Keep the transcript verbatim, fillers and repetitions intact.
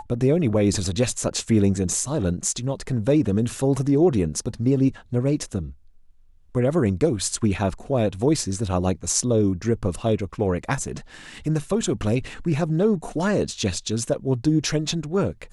but the only ways to suggest such feelings in silence do not convey them in full to the audience, but merely narrate them. Wherever in ghosts we have quiet voices that are like the slow drip of hydrochloric acid, in the photoplay we have no quiet gestures that will do trenchant work.